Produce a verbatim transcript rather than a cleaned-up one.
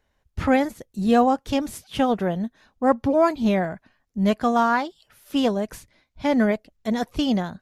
Prince Joachim's children were born here: Nikolai, Felix, Henrik, and Athena.